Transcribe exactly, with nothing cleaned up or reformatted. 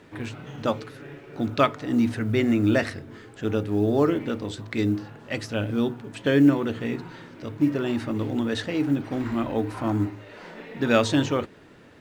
Dat contact en die verbinding leggen. Zodat we horen dat als het kind extra hulp of steun nodig heeft, dat niet alleen van de onderwijsgevende komt, maar ook van de welzijnszorg.